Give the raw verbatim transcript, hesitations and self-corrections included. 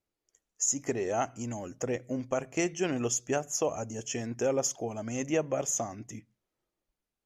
Si crea, inoltre, un parcheggio nello spiazzo adiacente alla scuola media Barsanti.